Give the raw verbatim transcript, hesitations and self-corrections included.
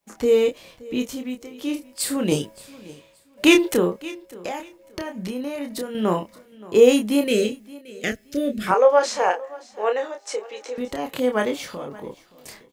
পৃথিবীতে কিচ্ছু নেই, কিন্তু একটা দিনের জন্য এই দিনে এত ভালোবাসা মনে হচ্ছে পৃথিবীটা একেবারে স্বর্গ।